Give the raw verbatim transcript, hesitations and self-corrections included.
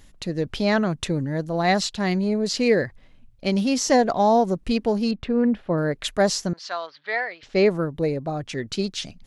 to the piano tuner the last time he was here, and he said all the people he tuned for expressed themselves very favorably about your teaching.